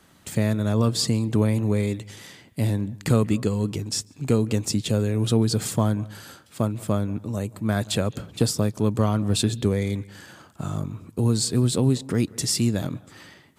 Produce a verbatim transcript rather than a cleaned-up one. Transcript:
fan, and I love seeing Dwayne Wade and Kobe go against go against each other. It was always a fun, fun, fun like matchup, just like LeBron versus Dwayne. Um, it was it was always great to see them,